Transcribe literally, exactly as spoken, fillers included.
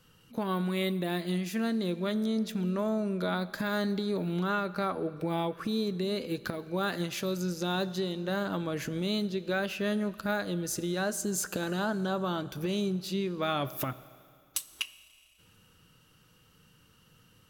Kwa mwenda enjura negwa nyingi munonga kandi omwaka ogwahwire ekagwa enshozi zagyenda amaju mingi gashenyuka emisiri yasisikara n'abantu baingi bafa.